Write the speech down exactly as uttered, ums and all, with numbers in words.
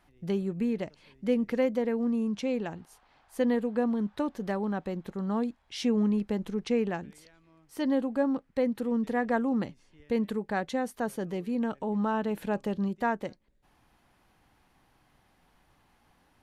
de iubire, de încredere unii în ceilalți, să ne rugăm întotdeauna pentru noi și unii pentru ceilalți. Să ne rugăm pentru întreaga lume, pentru ca aceasta să devină o mare fraternitate.